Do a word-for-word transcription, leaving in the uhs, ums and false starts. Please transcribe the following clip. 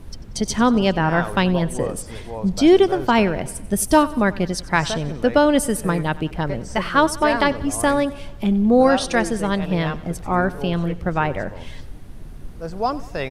to tell me about our finances. Due to the virus, the stock market is crashing, the bonuses might not be coming, the house might not be selling, and more stress is on him as our family provider. There's one thing